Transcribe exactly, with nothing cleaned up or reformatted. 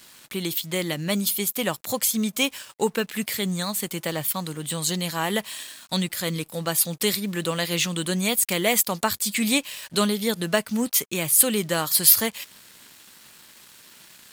appelé les fidèles à manifester leur proximité au peuple ukrainien. C'était à la fin de l'audience générale. En Ukraine, les combats sont terribles dans la région de Donetsk, à l'est en particulier, dans les villes de Bakhmout et à Soledar. Ce serait